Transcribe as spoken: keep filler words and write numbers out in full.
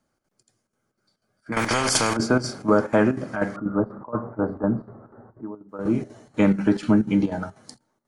Funeral services were held at the Westcott residence; he was buried in Richmond, Indiana.